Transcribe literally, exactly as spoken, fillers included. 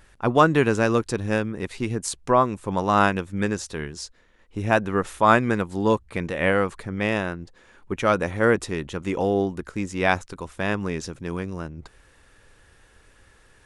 I wondered as I looked at him if he had sprung from a line of ministers. He had the refinement of look and air of command, which are the heritage of the old ecclesiastical families of New England.